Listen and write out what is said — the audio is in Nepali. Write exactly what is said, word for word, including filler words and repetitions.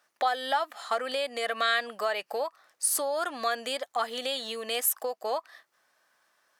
पल्लवहरूले निर्माण गरेको सोर मन्दिर अहिले युनेस्कोको